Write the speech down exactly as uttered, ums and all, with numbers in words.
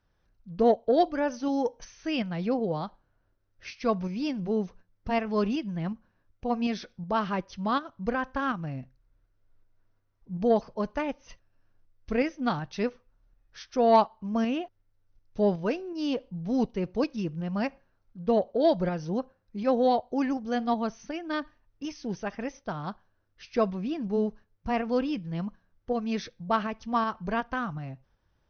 до образу Сина Його, щоб він був перворідним поміж багатьма братами. Бог Отець призначив, що ми повинні бути подібними до образу Його улюбленого Сина Ісуса Христа, щоб він був перворідним поміж багатьма братами.